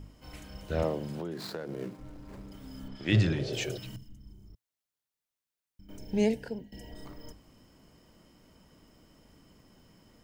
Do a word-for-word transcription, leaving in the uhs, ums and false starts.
Да вы сами видели эти четки? Мельком.